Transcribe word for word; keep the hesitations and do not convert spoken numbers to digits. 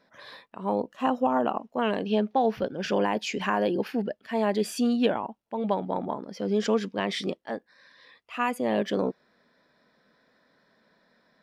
然后开花了，过两天爆粉的时候来取它的一个副本，看一下这新叶啊，梆梆梆梆的，小心手指不敢使劲摁。它现在只能